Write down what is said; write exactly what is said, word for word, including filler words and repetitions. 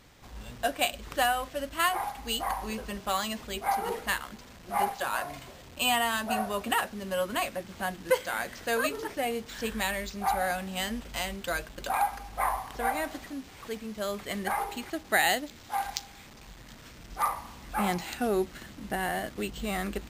Okay, so for the past week, we've been falling asleep to this sound, this dog, and uh, being woken up in the middle of the night by the sound of this dog. So we've decided to take matters into our own hands and drug the dog. So we're going to put some sleeping pills in this piece of bread and hope that we can get